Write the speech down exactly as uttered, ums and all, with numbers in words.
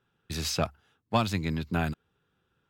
varsinkin nyt näin